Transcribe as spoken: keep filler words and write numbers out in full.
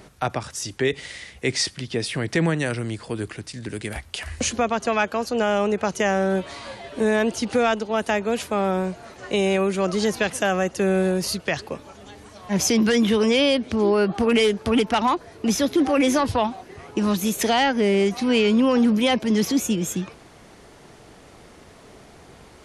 a participé. Explications et témoignages au micro de Clotilde Leguévac. Je ne suis pas partie en vacances, on, a, on est parti un, un petit peu à droite, à gauche. Enfin, et aujourd'hui, j'espère que ça va être super, quoi. C'est une bonne journée pour, pour, les, pour les parents, mais surtout pour les enfants. Ils vont se distraire et tout, et nous, on oublie un peu nos soucis aussi.